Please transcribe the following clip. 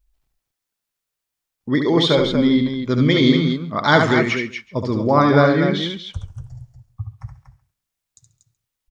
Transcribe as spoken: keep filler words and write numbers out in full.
We also need the mean, or average, of the y values.